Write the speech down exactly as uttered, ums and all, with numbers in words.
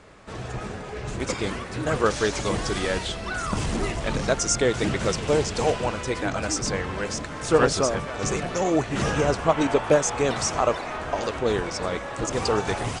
Mitsuking never afraid to go into the edge. And that's a scary thing because players don't want to take that unnecessary risk Certainly versus so. him because they know he, he has probably the best gimps out of all the players. Like, his gimps are ridiculous.